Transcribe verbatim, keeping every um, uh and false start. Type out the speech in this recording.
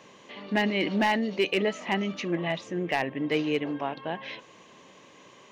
Mən mən də elə sənin kimilərsin qəlbində yerim var da.